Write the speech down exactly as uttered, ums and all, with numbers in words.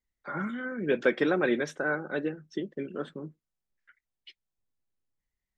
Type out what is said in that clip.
Ah, ¿verdad que la Marina está allá? Sí, tienes razón.